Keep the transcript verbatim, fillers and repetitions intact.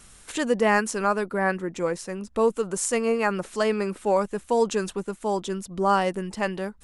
After the dance and other grand rejoicings, both of the singing and the flaming forth, effulgence with effulgence, blithe and tender,